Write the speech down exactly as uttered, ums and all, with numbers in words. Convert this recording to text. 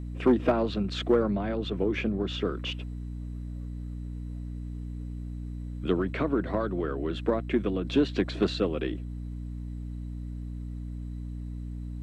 three thousand square miles of ocean were searched. The recovered hardware was brought to the logistics facility.